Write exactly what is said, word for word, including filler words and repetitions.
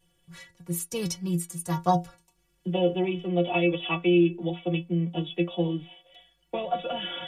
that the state needs to step up? The, the reason that I was happy with the meeting is because, well,